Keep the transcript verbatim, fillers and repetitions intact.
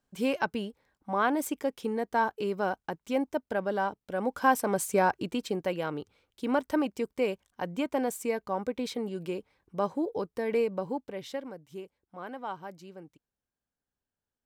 ध्ये अपि मानसिकखिन्नता एव अत्यन्तप्रबला प्रमुखा समस्या इति चिन्तयामि किमर्थम् इत्युक्ते अद्यतनस्य काम्पिटेशन् युगे बहु ओत्तडे बहु प्रेशर् मध्ये मानवाः जीवन्ति